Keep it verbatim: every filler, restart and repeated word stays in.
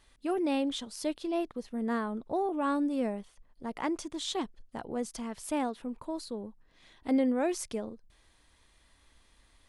Your name shall circulate with renown all round the earth, like unto the ship that was to have sailed from Corsor, and in Roeskilde.